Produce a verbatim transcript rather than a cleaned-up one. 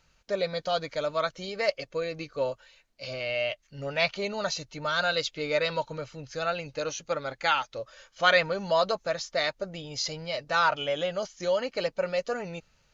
tutte le metodiche lavorative e poi le dico, eh, non è che in una settimana le spiegheremo come funziona l'intero supermercato, faremo in modo per step di insegna- darle le nozioni che le permettono in